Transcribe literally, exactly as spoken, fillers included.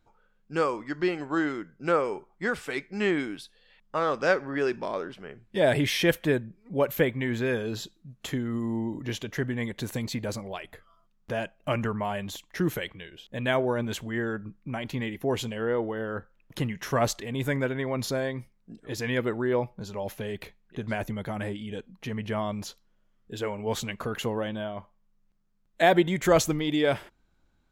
No, you're being rude. No, you're fake news. I don't know, that really bothers me. Yeah, he shifted what fake news is to just attributing it to things he doesn't like. That undermines true fake news. And now we're in this weird nineteen eighty-four scenario where can you trust anything that anyone's saying? Is any of it real? Is it all fake? Yes. Did Matthew McConaughey eat at Jimmy John's? Is Owen Wilson in Kirksville right now? Abby, do you trust the media?